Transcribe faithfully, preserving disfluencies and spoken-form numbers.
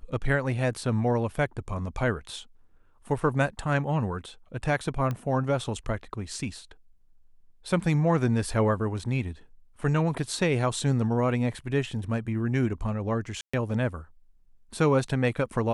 apparently had some moral effect upon the pirates, for from that time onwards attacks upon foreign vessels practically ceased. Something more than this, however, was needed, for no one could say how soon the marauding expeditions might be renewed upon a larger scale than ever, so as to make up for lost